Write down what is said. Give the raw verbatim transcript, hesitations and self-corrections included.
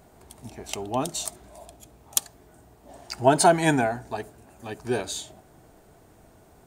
Okay, so once, once I'm in there, like, like this,